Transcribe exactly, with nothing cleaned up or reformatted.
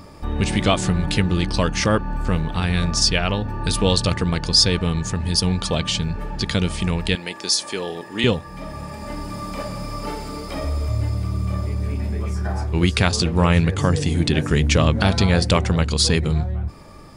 which we got from Kimberly Clark Sharp from I A N Seattle, as well as Doctor Michael Sabum from his own collection, to kind of, you know, again, make this feel real. We casted Ryan McCarthy, who did a great job acting as Doctor Michael Sabum.